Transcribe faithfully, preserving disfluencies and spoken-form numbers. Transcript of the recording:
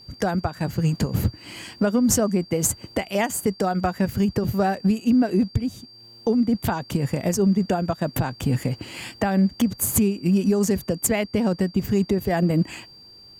Dornbacher Friedhof. Warum sage ich das? Der erste Dornbacher Friedhof war wie immer üblich um die Pfarrkirche, also um die Dornbacher Pfarrkirche. Dann gibt es die, Josef der Zweite hat ja die Friedhöfe an den